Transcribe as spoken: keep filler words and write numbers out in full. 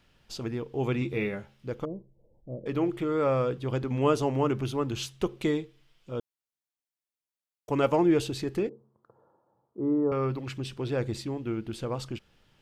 Ça veut dire over the air, d'accord? Euh, Et donc, euh, il y aurait de moins en moins le besoin de stocker euh, qu'on a vendu à la société. Et euh, donc, je me suis posé la question de, de savoir ce que je